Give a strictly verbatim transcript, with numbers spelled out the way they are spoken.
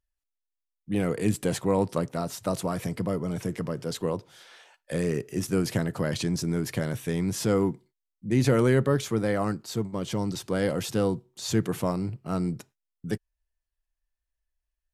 you know, is Discworld. Like that's that's what I think about when I think about Discworld, uh, is those kind of questions and those kind of themes. So these earlier books where they aren't so much on display are still super fun, and